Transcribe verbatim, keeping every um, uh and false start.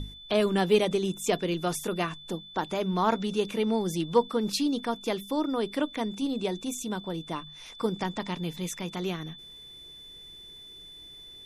È una vera delizia per il vostro gatto. Patè morbidi e cremosi, bocconcini cotti al forno e croccantini di altissima qualità, con tanta carne fresca italiana.